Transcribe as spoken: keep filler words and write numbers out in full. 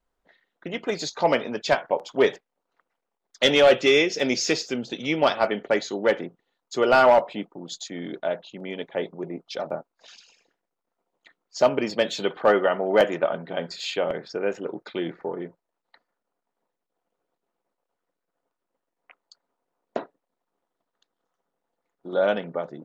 Could you please just comment in the chat box with any ideas, any systems that you might have in place already to allow our pupils to uh, communicate with each other? Somebody's mentioned a program already that I'm going to show, so there's a little clue for you. Learning buddies.